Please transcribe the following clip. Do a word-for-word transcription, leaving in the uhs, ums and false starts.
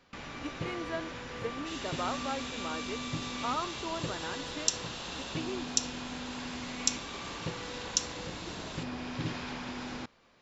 یِتھ کٔنۍ زن ذہنی دباو واجنہِ ماجہِ عام طور ونان چھِ زِ تِہنٛدۍ